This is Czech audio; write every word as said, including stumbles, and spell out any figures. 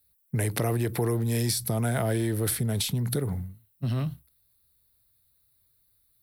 nejpravděpodobněji stane i ve finančním trhu. Uh-huh.